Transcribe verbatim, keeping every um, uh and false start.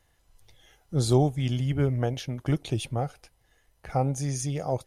So wie Liebe Menschen glücklich macht, kann sie sie auch